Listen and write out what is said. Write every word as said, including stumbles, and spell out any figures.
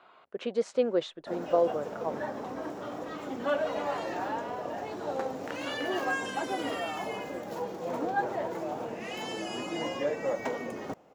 but she distinguished between vulgar and common.